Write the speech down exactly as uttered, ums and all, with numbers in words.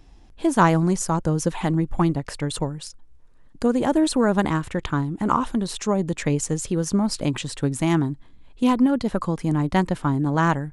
His eye only saw those of Henry Poindexter's horse. Though the others were of an after time and often destroyed the traces he was most anxious to examine, he had no difficulty in identifying the latter.